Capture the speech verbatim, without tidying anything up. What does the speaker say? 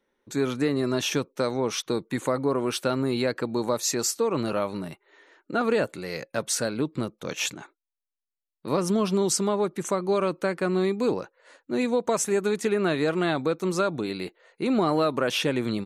Утверждение насчет того, что пифагоровы штаны якобы во все стороны равны, навряд ли абсолютно точно. Возможно, у самого Пифагора так оно и было, но его последователи, наверное, об этом забыли и мало обращали внимания.